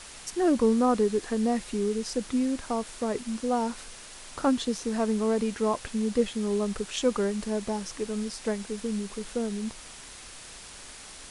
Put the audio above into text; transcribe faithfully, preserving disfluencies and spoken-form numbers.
Snowball nodded at her nephew with a subdued, half-frightened laugh, conscious of having already dropped an additional lump of sugar into her basket on the strength of the nuclear ferment.